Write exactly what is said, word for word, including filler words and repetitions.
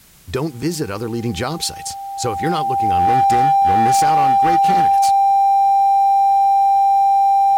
don't visit other leading job sites. So if you're not looking on LinkedIn, you'll miss out on great candidates